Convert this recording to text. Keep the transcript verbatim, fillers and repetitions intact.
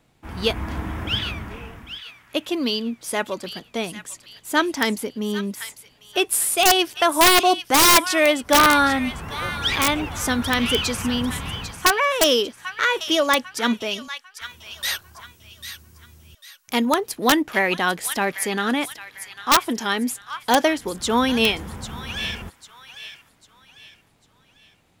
Yip. It can mean several different things. Sometimes it means, it's safe, the horrible badger is gone. And sometimes it just means, hooray, I feel like jumping. And once one prairie dog starts in on it, oftentimes others will join in.